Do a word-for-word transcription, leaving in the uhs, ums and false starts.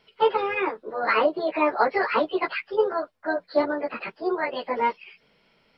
해가 뭐 아이디가 어저 아이디가 바뀌는 거, 그 기업번호 다 바뀌는 거에 대해서는